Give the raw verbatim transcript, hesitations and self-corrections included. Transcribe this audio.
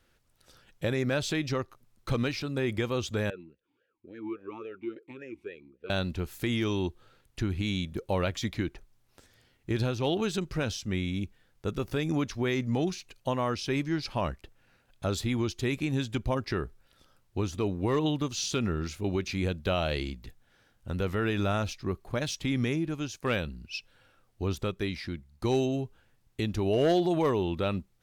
Any message or commission they give us then, we would rather do anything than to feel, to heed, or execute. It has always impressed me that the thing which weighed most on our Saviour's heart as he was taking his departure was the world of sinners for which he had died, and the very last request he made of his friends was that they should go into all the world and